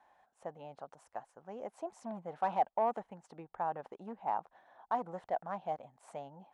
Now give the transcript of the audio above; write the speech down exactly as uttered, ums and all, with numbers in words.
said the angel disgustedly. "It seems to me that if I had all the things to be proud of that you have, I'd lift up my head and sing."